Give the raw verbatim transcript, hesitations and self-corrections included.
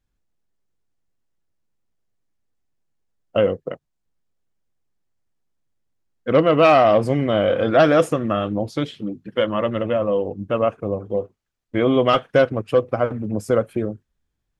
ايوه فاهم. رامي ربيعة اظن الاهلي اصلا ما ما وصلش للاتفاق مع رامي ربيعة، لو متابع اخر الاخبار بيقول له معاك ثلاث ماتشات تحدد مصيرك فيهم.